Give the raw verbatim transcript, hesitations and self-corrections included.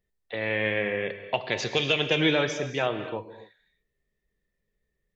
Eh, ok, se quello davanti a lui l'avesse bianco.